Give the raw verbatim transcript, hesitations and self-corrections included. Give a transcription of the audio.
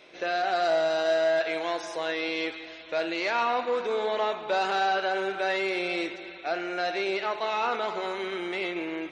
والصيف فليعبدوا رب هذا البيت الذي أطعمهم من